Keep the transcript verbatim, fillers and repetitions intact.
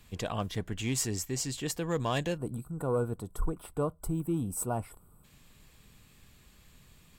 To Armchair Producers, this is just a reminder that you can go over to twitch dot t v slash